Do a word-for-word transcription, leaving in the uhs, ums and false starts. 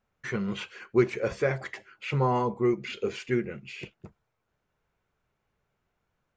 which affect small groups of students.